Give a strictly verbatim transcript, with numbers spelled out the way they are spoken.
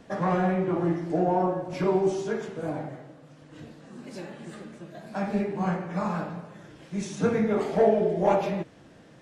trying to reform Joe Sixpack. I think, my God, he's sitting at home watching